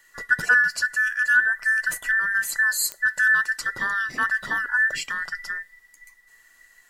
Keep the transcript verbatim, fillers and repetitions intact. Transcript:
Die begründete die Ideologie des Kommunismus, mit dem er die Türkei radikal umgestaltete.